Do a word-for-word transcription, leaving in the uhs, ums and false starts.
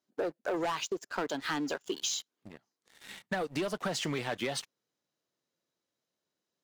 a, a rash that's occurred on hands or feet. Yeah. Now, the other question we had yesterday